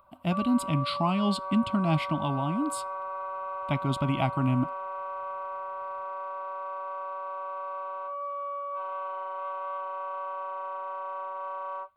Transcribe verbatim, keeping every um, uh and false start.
Evidence and Trials International Alliance. That goes by the acronym